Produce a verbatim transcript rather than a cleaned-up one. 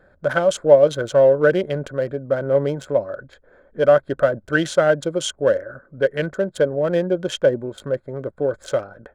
The house was, as already intimated, by no means large. It occupied three sides of a square, the entrance and one end of the stables making the fourth side.